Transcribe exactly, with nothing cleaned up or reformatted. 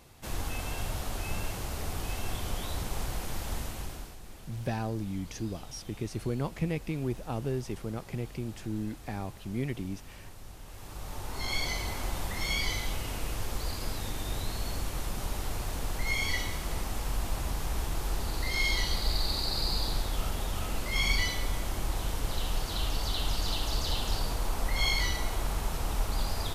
value to us, because if we're not connecting with others, if we're not connecting to our communities,